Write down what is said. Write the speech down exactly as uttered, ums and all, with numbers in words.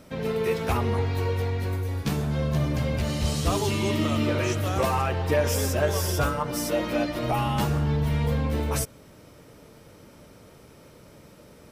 Vytvátěj se sám sebe pán.